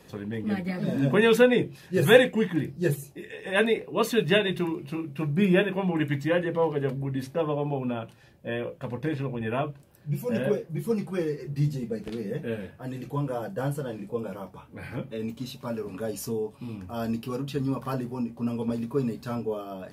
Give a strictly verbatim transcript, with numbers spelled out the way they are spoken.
Kwenye usanii, yes. Very quickly. Yes. Yani, what's your journey to to to be? Yani kwamba ulipitiaje pao ukaja kudiscover kwamba una eh, ka potential kwenye rap? Before eh. nikwe before nikwe D J by the way, eh, eh. and nilikuanga dancer na nilikuanga rapper. Uh -huh. eh, nikiishi pale Rongai, so mm. uh, nikiwarudisha nyuma pale hivyo kuna ngoma ilikuwa inaitangwa